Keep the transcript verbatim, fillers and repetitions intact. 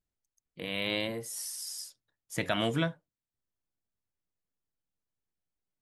Es... ¿Se camufla?